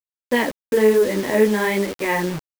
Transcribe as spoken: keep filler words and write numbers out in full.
set blue in oh nine again.